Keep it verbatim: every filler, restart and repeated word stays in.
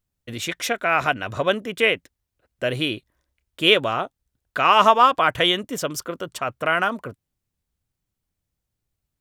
यदि शिक्षकाः न भवन्ति चेत् तर्हि के वा काः वा पाठयन्ति संस्कृतछात्राणां कृते।